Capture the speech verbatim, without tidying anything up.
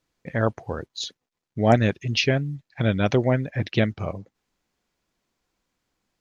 airports, one at Incheon and another one at Gimpo.